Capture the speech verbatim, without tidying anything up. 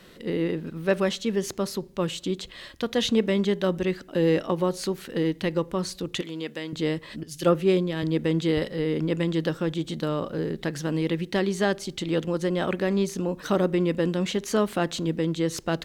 we właściwy sposób pościć, to też nie będzie dobrych owoców tego postu, czyli nie będzie zdrowienia, nie będzie, nie będzie dochodzić do tak zwanej rewitalizacji, czyli odmłodzenia organizmu, choroby nie będą się cofać, nie będzie spadku